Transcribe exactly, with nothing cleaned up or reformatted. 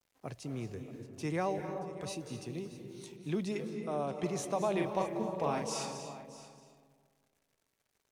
Артемиды терял посетителей, люди э, переставали покупать